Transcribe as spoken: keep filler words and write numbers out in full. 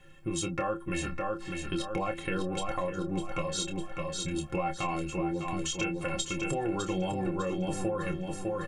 He was a dark man. A dark man. His black hair was powdered with dust, and his black eyes were looking steadfastly forward along the road before him. Before him.